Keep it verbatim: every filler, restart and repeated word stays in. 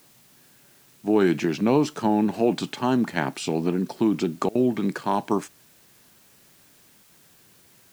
Voyager's nose cone holds a time capsule that includes a gold and copper